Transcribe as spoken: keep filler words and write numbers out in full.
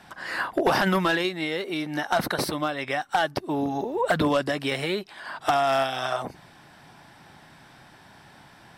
waxaan u maleynayay in afka Soomaaliga aad u aad u wadaag yahay